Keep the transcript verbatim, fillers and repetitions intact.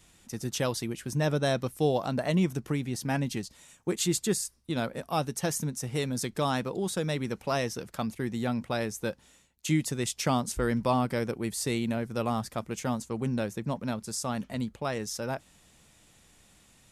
to Chelsea, which was never there before under any of the previous managers, which is just, you know, either testament to him as a guy, but also maybe the players that have come through, the young players that, due to this transfer embargo that we've seen over the last couple of transfer windows, they've not been able to sign any players. So that